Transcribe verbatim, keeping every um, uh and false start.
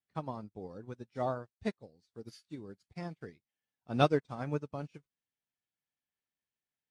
come on board with a jar of pickles for the steward's pantry, another time with a bunch of